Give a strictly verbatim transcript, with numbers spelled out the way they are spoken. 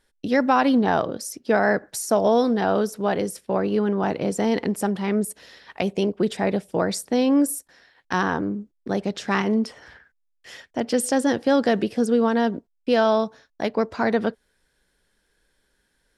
your body knows, your soul knows what is for you and what isn't. And sometimes I think we try to force things, um, like a trend that just doesn't feel good because we want to feel like we're part of a